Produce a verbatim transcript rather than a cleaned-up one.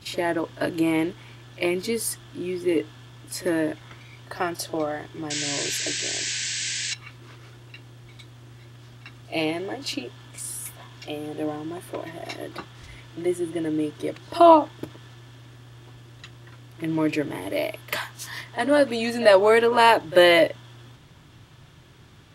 shadow again and just use it to contour my nose again. And my cheeks. And around my forehead. This is gonna make it pop. And more dramatic. I know I've been using that word a lot, but